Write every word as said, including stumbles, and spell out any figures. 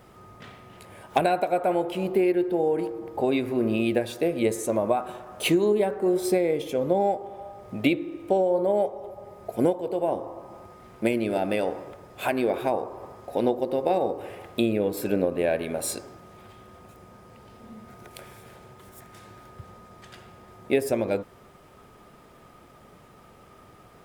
あなた方も聞いている通り、こういうふうに言い出して、イエス様は旧約聖書の律法のこの言葉を、目には目を、歯には歯を、この言葉を引用するのであります。イエス様が